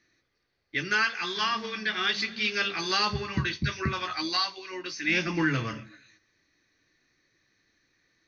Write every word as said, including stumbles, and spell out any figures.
എന്നാൽ അള്ളാഹുവിന്റെ ആശിക്കീങ്ങൾ, അള്ളാഹുവിനോട് ഇഷ്ടമുള്ളവർ, അള്ളാഹുവിനോട് സ്നേഹമുള്ളവർ,